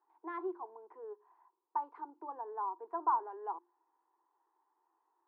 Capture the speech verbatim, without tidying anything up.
หน้าที่ของมึงคือไปทำตัวหล่อๆเป็นเจ้าบ่าวหล่อๆ